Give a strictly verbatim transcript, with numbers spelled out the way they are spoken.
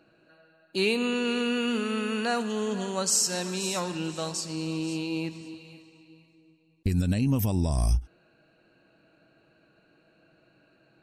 إنه هو السميع البصير. In the name of Allah,